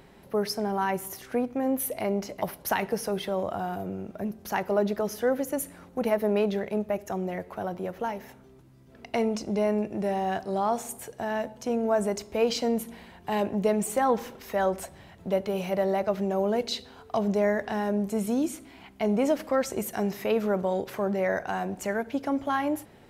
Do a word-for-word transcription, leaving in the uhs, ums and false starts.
Personalized treatments and of psychosocial um, and psychological services would have a major impact on their quality of life. And then the last uh, thing was that patients um, themselves felt that they had a lack of knowledge of their um, disease, and this of course is unfavorable for their um, therapy compliance.